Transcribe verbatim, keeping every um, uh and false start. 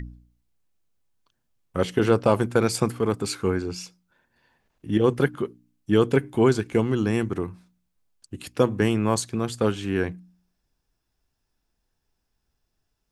Acho que eu já estava interessado por outras coisas. E outra, co- e outra coisa que eu me lembro, e que também, nossa, que nostalgia.